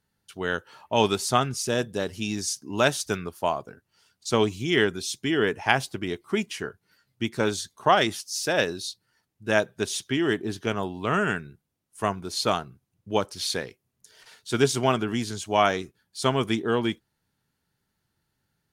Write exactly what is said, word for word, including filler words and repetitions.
where, oh, the Son said that he's less than the Father. So here the Spirit has to be a creature, because Christ says that the Spirit is going to learn from the Son what to say. So this is one of the reasons why some of the early